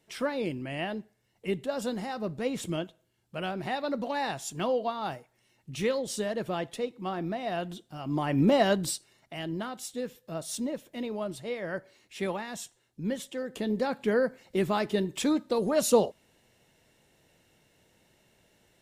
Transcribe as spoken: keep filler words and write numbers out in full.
train, man. It doesn't have a basement, but I'm having a blast, no lie. Jill said if I take my meds, uh, my meds and not stiff, uh, sniff anyone's hair, she'll ask Mister Conductor if I can toot the whistle.